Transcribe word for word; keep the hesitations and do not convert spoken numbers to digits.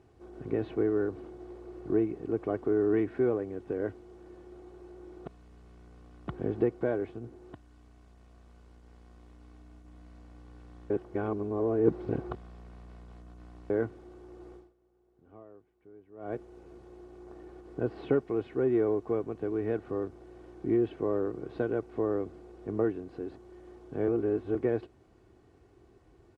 I guess we were, re it looked like we were refueling it there. There's Dick Patterson. It's coming all the way up there. There. Harv to his right. That's surplus radio equipment that we had for, used for, set up for emergencies. There it is, a gas.